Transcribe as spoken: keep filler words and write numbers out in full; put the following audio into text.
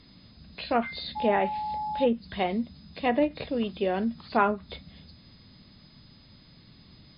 Trotsciaeth, peipen, cerrig llwydion, ffawt.